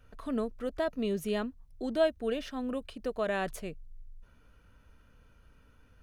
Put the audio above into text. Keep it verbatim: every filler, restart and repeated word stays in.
এখনও প্রতাপ মিউজিয়াম, উদয়পুরে সংরক্ষিত করা আছে।